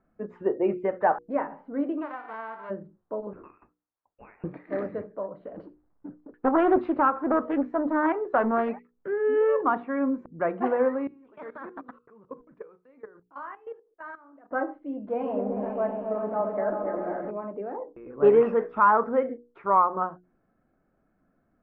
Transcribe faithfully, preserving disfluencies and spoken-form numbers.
that they zipped up. Yes, reading it out loud was bullshit. It was just bullshit. The way that she talks about things sometimes, I'm like, mm, mushrooms regularly. I found a BuzzFeed game with like all the characters. Do you want to do it? It is a childhood trauma